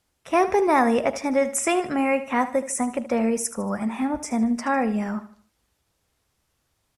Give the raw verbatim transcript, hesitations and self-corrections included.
Campanelli attended Saint Mary Catholic Secondary School in Hamilton, Ontario.